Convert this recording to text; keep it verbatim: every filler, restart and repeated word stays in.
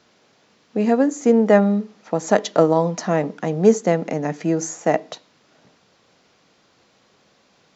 we haven't seen them for such a long time. I miss them and I feel sad.